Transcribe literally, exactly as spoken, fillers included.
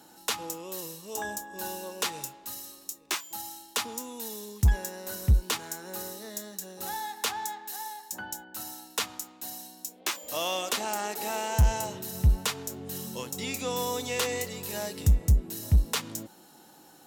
Oh, oh, oh, yeah. Ooh, nah, nah. Oh, kaka. Oh, digo nye digage.